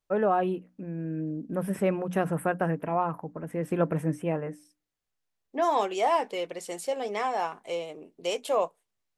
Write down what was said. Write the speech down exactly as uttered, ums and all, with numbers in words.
Solo hay, mm, no sé si hay muchas ofertas de trabajo, por así decirlo, presenciales. No, olvídate, presencial no hay nada. Em, de hecho.